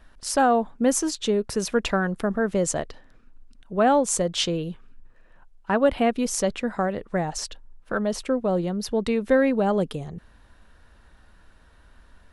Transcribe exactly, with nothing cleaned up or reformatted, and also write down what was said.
So Missus Jewkes returned from her visit. "Well," said she, "I would have you set your heart at rest, for Mister Williams will do very well again."